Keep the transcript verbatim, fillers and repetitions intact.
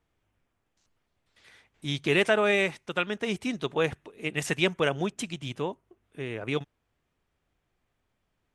Y Querétaro es totalmente distinto, pues en ese tiempo era muy chiquitito, eh, había un